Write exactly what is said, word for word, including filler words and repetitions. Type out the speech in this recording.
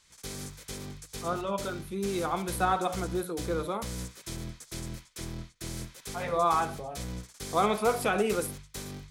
اه اللي هو كان فيه عمرو سعد واحمد رزق وكده صح؟ ايوه اه عارفه عارفه. هو انا ما اتفرجتش عليه بس